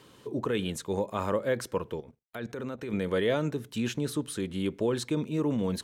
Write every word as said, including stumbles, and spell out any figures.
українського агроекспорту. Альтернативний варіант – втішні субсидії польським і румунським